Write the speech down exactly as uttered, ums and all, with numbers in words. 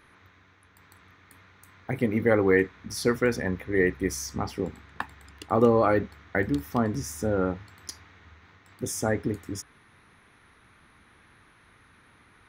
I can evaluate the surface and create this mushroom. Although I I do find this uh, the cyclic is